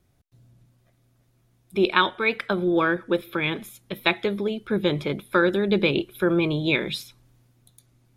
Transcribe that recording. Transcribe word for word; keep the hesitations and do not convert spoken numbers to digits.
The outbreak of war with France effectively prevented further debate for many years.